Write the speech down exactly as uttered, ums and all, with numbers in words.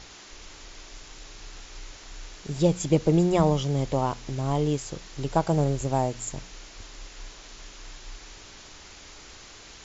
Я тебе поменял уже на эту на алису или как она называется.